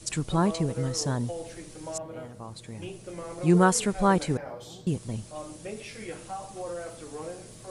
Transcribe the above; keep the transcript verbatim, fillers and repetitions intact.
Reply to it, my son. Anne of Austria. You must reply to it immediately. Make sure you hot water after running.